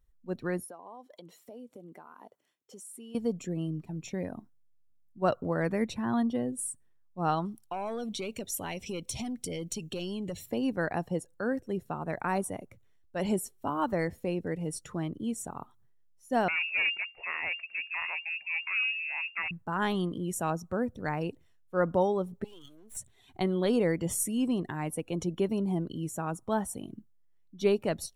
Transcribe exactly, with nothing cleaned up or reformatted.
with resolve and faith in God to see the dream come true. What were their challenges? Well, all of Jacob's life, he attempted to gain the favor of his earthly father, Isaac, but his father favored his twin Esau. So, buying Esau's birthright for a bowl of beans, and later deceiving Isaac into giving him Esau's blessing. Jacob's